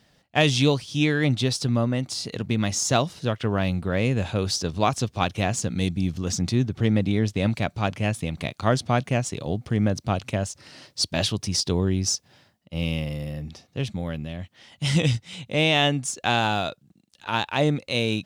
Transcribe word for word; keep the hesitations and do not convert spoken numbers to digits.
As you'll hear in just a moment, it'll be myself, Doctor Ryan Gray, the host of lots of podcasts that maybe you've listened to, the Pre-Med Years, the MCAT podcast, the MCAT Cars podcast, the Old Pre-Meds podcast, Specialty Stories, and there's more in there. and uh, I, I am a